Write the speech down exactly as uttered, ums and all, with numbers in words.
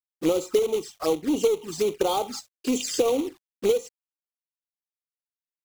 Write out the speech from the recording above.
nós temos alguns outros entraves que são necessários